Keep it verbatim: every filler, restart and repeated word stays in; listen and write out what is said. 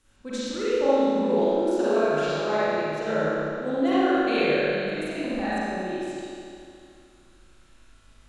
which threefold rule, whosoever shall rightly observe, will never err in fixing the task of the beast.